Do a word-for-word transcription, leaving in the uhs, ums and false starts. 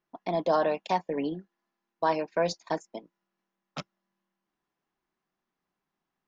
and a daughter, Catherine, by her first husband.